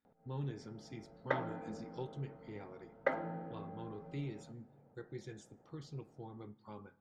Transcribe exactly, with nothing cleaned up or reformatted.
Monism sees Brahma as the ultimate reality, while monotheism represents the personal form of Brahman.